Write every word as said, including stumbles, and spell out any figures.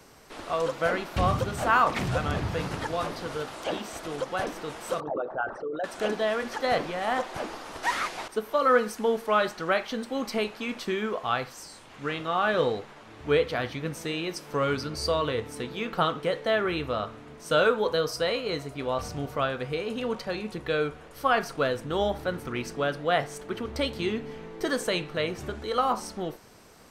are very far to the south, and I think one to the east or west or something like that, so let's go there instead, yeah? So following Small Fry's directions will take you to Ice Ring Isle, which as you can see is frozen solid, so you can't get there either. So what they'll say is if you ask Small Fry over here, he will tell you to go five squares north and three squares west, which will take you to the same place that the last Small